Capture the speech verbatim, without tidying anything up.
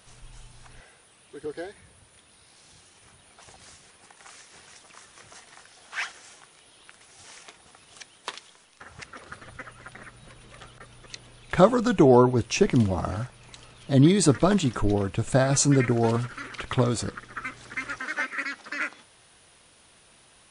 Look okay? Cover the door with chicken wire and use a bungee cord to fasten the door to close it.